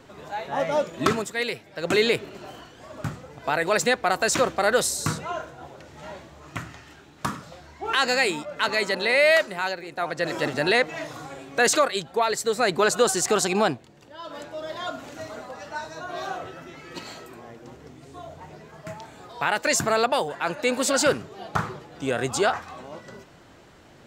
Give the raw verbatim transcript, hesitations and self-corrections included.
Limon Sukaili, taga Balili. Para igualas niya, para tayo skor, para dos. Agagay, agay Janlep, ni Hagar kita ka Janlep, Janlep, Janlep. Tayo skor, igualas dos na, igualas dos, skor sa Gimuan. Para tres, para Labaw, ang team Konsolasyon. Tia Regia.